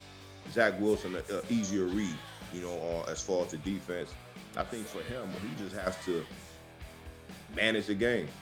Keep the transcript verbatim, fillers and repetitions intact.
Zach Wilson an easier read, you know, uh, as far as the defense. I think for him, he just has to manage the game.